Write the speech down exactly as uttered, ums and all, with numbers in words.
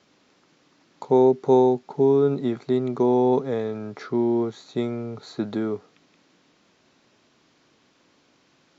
Koh Poh Koon Evelyn Goh and Choor Singh Sidhu